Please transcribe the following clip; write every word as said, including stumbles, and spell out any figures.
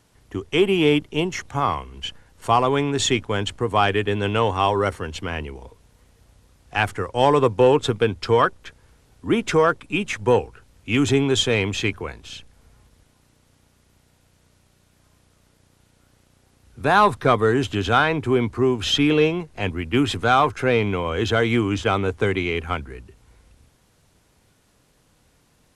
to eighty-eight inch pounds following the sequence provided in the know-how reference manual. After all of the bolts have been torqued, retorque each bolt using the same sequence. Valve covers designed to improve sealing and reduce valve train noise are used on the thirty-eight hundred.